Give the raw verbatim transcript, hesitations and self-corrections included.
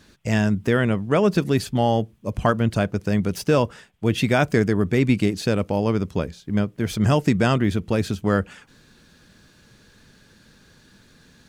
And they're in a relatively small apartment type of thing. But still, when she got there, there were baby gates set up all over the place. You know, there's some healthy boundaries of places where